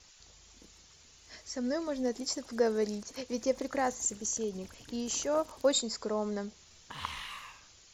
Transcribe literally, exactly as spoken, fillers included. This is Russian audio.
Со мной можно отлично поговорить, ведь я прекрасный собеседник и еще очень скромна.